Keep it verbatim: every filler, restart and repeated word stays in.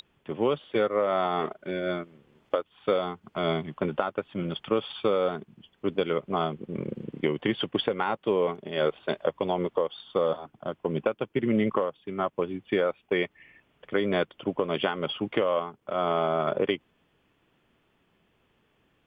aktyvus ir pats kandidatas į ministrus dideliu, na, jau trys su pusė metų ekonomikos komiteto pirmininko Seime pozicijas, tai tikrai neatitrūko nuo žemės ūkio reik